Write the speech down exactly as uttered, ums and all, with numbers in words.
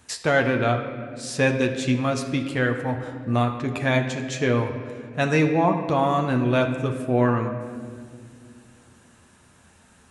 started up, said that she must be careful not to catch a chill, and they walked on and left the forum.